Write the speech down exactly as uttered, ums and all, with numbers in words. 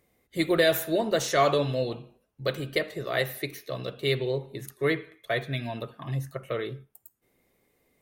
He could have won the shadow mode, but he kept his eyes fixed on the table, his grip tightening on, the, on his cutlery.